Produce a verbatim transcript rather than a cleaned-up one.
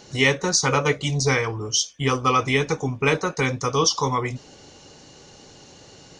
dieta serà de quinze euros i el de la dieta completa trenta-dos coma vint.